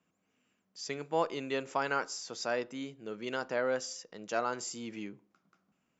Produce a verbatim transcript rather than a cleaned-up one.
Singapore Indian Fine Arts Society Novena Terrace and Jalan Seaview